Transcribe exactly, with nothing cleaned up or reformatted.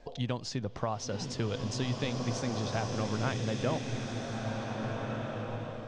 You don't see the process to it, and so you think these things just happen overnight, and they don't.